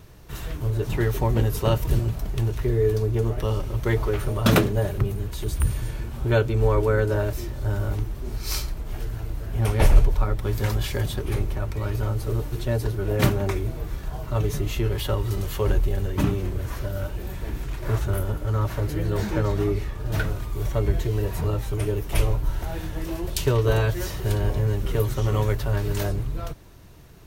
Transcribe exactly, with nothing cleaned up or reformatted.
what was it, three or four minutes left in, in the period, and we give up a, a breakaway from behind the net. I mean, it's just, we got to be more aware of that. Um, you know, we had a couple power plays down the stretch that we didn't capitalize on, so the, the chances were there, and then we obviously shoot ourselves in the foot at the end of the game with uh, with uh, an offensive zone penalty uh, with under two minutes left, so we got to kill kill that uh, and then kill some in overtime, and then